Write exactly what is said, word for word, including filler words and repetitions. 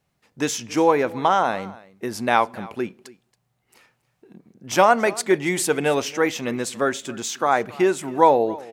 This joy of mine is now complete. John makes good use of an illustration in this verse to describe his role